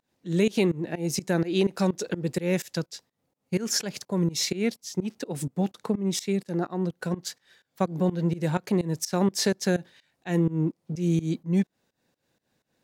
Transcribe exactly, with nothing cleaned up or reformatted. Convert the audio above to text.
liggen. En je ziet aan de ene kant een bedrijf dat heel slecht communiceert, niet of bot communiceert. En aan de andere kant vakbonden die de hakken in het zand zetten en die nu